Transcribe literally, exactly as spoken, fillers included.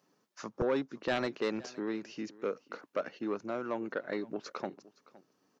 The boy began again to read his book, but he was no longer able to concentrate.